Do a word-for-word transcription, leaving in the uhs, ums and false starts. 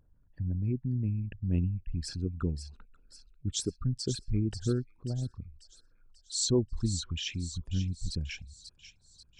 And the maiden named many pieces of gold, which the princess paid her gladly, so pleased was she with her new possessions.